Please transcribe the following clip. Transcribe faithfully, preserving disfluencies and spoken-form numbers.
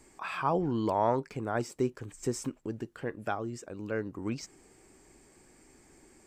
how long can I stay consistent with the current values I learned recently?